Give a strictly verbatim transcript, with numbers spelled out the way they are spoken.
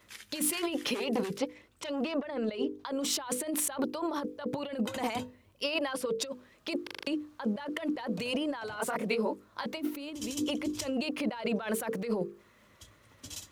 ਕਿਸੇ ਵੀ ਖੇਡ ਵਿੱਚ ਚੰਗੇ ਬਣਨ ਲਈ ਅਨੁਸ਼ਾਸਨ ਸਭ ਤੋਂ ਮਹੱਤਵਪੂਰਨ ਗੁਣ ਹੈ। ਇਹ ਨਾ ਸੋਚੋ ਕਿ ਤੁਸੀਂ ਅੱਧਾ ਘੰਟਾ ਦੇਰੀ ਨਾਲ ਆ ਸਕਦੇ ਹੋ ਅਤੇ ਫਿਰ ਵੀ ਇੱਕ ਚੰਗੇ ਖਿਡਾਰੀ ਬਣ ਸਕਦੇ ਹੋ।